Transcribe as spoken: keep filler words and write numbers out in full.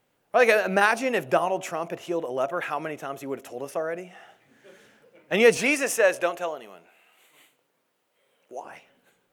Like, imagine if Donald Trump had healed a leper, how many times he would have told us already? And yet Jesus says, don't tell anyone. Why?